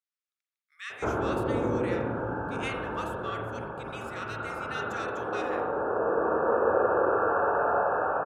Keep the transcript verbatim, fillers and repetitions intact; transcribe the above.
ਮੈਂ ਵਿਸ਼ਵਾਸ ਨਹੀਂ ਹੋ ਰਿਹਾ ਕਿ ਇਹ ਨਵਾਂ ਸਮਾਰਟਫੋਨ ਕਿੰਨੀ ਜ਼ਿਆਦਾ ਤੇਜ਼ੀ ਨਾਲ ਚਾਰਜ ਹੁੰਦਾ ਹੈ।